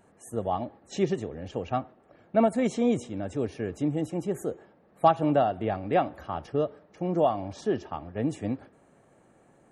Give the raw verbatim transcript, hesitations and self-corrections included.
死亡，七十九人受伤。那么最新一起呢，就是今天星期四发生的两辆卡车冲撞市场人群。